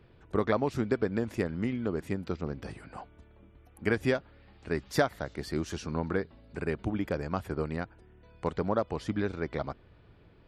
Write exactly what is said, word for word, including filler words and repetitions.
proclamó su independencia en mil novecientos noventa y uno. Grecia rechaza que se use su nombre República de Macedonia por temor a posibles reclamaciones.